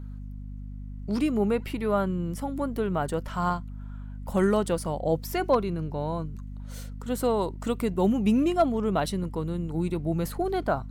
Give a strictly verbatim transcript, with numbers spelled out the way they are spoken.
우리 몸에 필요한 성분들마저 다 걸러져서 없애버리는 건, 그래서 그렇게 너무 밍밍한 물을 마시는 거는 오히려 몸에 손해다